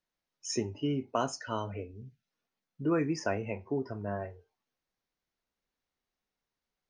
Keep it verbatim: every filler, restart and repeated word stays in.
สิ่งที่ปาสคาลเห็น ด้วยวิสัยแห่งผู้ทำนาย